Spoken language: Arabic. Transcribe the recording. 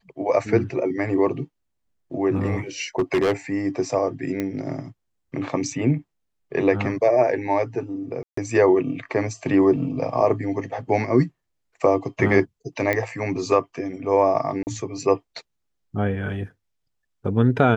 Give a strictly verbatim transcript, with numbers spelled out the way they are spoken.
وقفلت مم. الألماني برضو. اه. والإنجليش كنت جايب فيه تسعة وأربعين آه، من خمسين. لكن اه. بقى المواد الفيزياء والكيمستري والعربي ما كنتش بحبهم قوي. فكنت جاي اه. كنت ناجح فيهم بالظبط، يعني اللي هو على النص بالظبط. ايوه ايوه. طب وانت